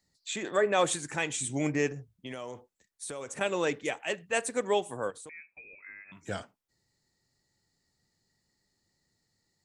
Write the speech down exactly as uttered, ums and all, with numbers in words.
she right now she's kind she's wounded, you know, so it's kind of like, yeah, I, that's a good role for her. So yeah.